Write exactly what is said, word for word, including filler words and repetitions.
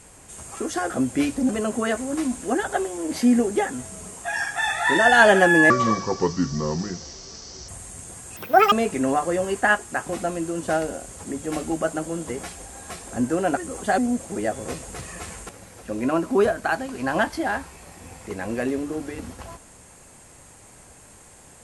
So sa kampitan namin ng kuya ko, wala kaming silo dyan. Pinaalala namin ngayon yung kapatid namin. Kami, kinuha ko yung itak, takot namin doon sa medyo magubat ng kunti. Andun na, sabi ko, kuya ko. So ang ginawa ng kuya, tatay ko, inangat siya. Tinanggal yung lubid.